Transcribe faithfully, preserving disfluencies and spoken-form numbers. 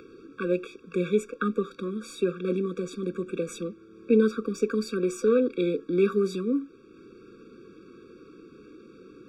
avec des risques importants sur l'alimentation des populations. Une autre conséquence sur les sols est l'érosion.